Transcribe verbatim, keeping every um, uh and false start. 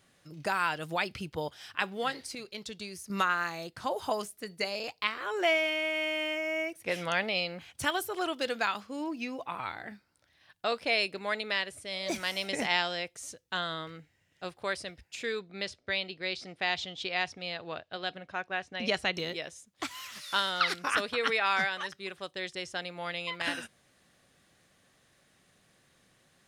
god of white people, I want to introduce my co-host today, Alex. Good morning. Tell us a little bit about who you are. Okay. Good morning, Madison. My name is Alex. Um, of course, in true Miss Brandy Grayson fashion, she asked me at what, eleven o'clock last night? Yes, I did. Yes. Um, so here we are on this beautiful Thursday, sunny morning in Madison.